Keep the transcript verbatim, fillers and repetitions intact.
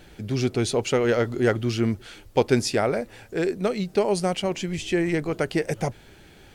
Duży to jest obszar o jak, jak dużym potencjale, no i to oznacza oczywiście jego takie etapy.